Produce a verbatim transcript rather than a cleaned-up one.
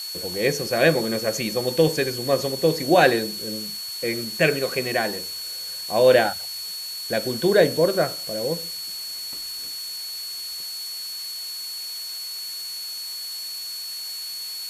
porque eso sabemos que no es así, somos todos seres humanos, somos todos iguales en, en términos generales. Ahora, ¿la cultura importa para vos?